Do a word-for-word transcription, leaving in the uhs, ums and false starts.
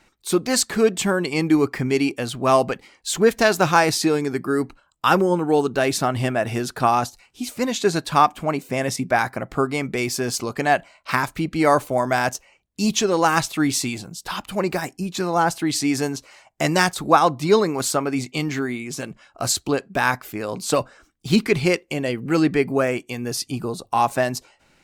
So this could turn into a committee as well, but Swift has the highest ceiling of the group. I'm willing to roll the dice on him at his cost. He's finished as a top twenty fantasy back on a per game basis, looking at half P P R formats each of the last three seasons. Top twenty guy each of the last three seasons. And that's while dealing with some of these injuries and a split backfield. So he could hit in a really big way in this Eagles offense.